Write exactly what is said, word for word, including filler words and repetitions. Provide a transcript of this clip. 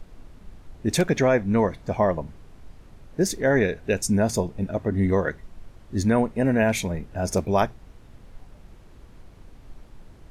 They took a drive north to Harlem. This area that's nestled in Upper New York is known internationally as the Black